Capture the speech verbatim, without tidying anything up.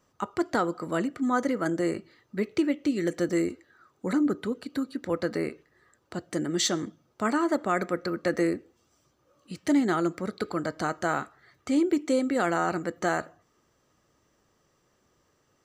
அப்பத்தாவுக்கு வலிப்பு மாதிரி வந்து வெட்டி வெட்டி இழுத்தது. உடம்பு தூக்கி தூக்கி போட்டது. பத்து நிமிஷம் படாத பாடுபட்டு விட்டது. இத்தனை நாளும் பொறுத்து கொண்ட தாத்தா தேம்பி தேம்பி அழ ஆரம்பித்தார்.